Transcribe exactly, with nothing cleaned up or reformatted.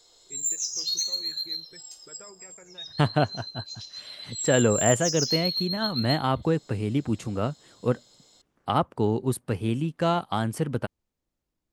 Interest तो चुका हूँ इस गेम पे, बताओ क्या करना है। चलो ऐसा करते हैं कि ना मैं आपको एक पहेली पूछूंगा और आपको उस पहेली का आंसर बता